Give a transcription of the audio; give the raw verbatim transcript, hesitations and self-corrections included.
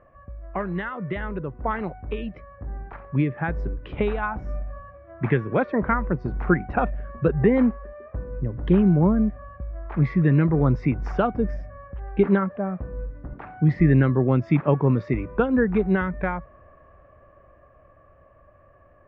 are now down to the final eight. We have had some chaos because the Western Conference is pretty tough. But then, you know, game one, we see the number one seed Celtics get knocked off. We see the number one seed Oklahoma City Thunder get knocked off.